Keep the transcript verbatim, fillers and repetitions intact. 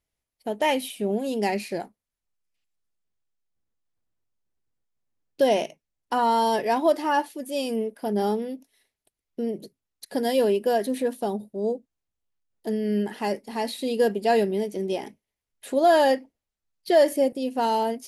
小袋熊应该是对啊，然后它附近可能嗯，可能有一个就是粉湖，嗯，还还是一个比较有名的景点。除了这些地方，